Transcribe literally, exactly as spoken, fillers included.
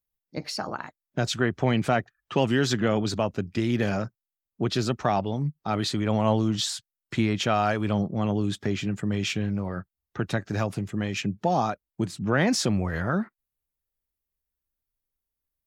excel at. That's a great point. In fact, twelve years ago, it was about the data, which is a problem. Obviously, we don't want to lose P H I. We don't want to lose patient information or protected health information. But with ransomware,